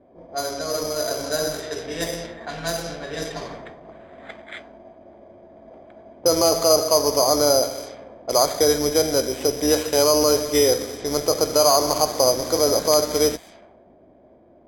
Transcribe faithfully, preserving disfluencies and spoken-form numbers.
الدورة المدارس الحزبية محمد من مدينة حمراء. ثم ألقى القبض على العسكري المجند السبيح خير الله يسقير في منطقة درعا المحطة من قبل أفراد فريق